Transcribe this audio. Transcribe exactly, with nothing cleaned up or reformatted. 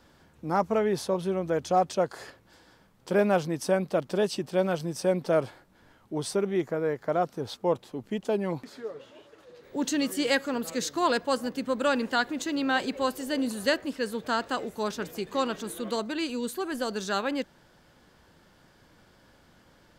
napravi, s obzirom da je Čačak trenažni centar, treći trenažni centar u Srbiji kada je karate sport u pitanju. Učenici ekonomske škole, poznati po brojnim takmičenjima i postizanju izuzetnih rezultata u košarci, konačno su dobili i uslove za održavanje